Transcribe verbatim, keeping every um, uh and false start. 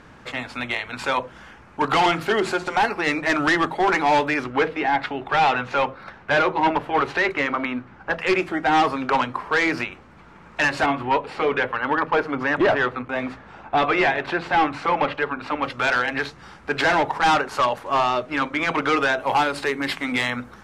chance in the game. And so we're going through systematically and, and re-recording all of these with the actual crowd. And so that Oklahoma-Florida State game, I mean, that's eighty-three thousand going crazy. And it sounds so different. And we're going to play some examples yeah. here of some things. Uh, but yeah, it just sounds so much different, so much better. And just the general crowd itself, uh, you know, being able to go to that Ohio State-Michigan game